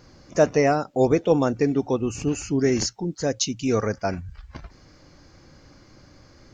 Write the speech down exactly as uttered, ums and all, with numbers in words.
Kalitatea hobeto mantenduko duzu zure hizkuntza txiki horretan.